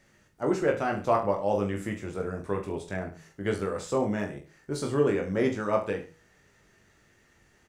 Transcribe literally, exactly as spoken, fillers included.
I wish we had time to talk about all the new features that are in Pro Tools ten because there are so many. This is really a major update.